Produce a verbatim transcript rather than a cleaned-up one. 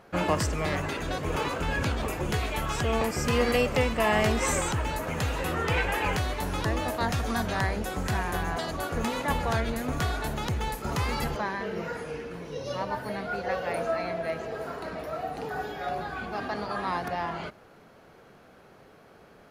customer. So, see you later, guys. Tayo papasok na, guys, sa Sumida Aquarium sa Japan. Haba po ng pila, guys. Ayan, guys. Iba pa ng umaga.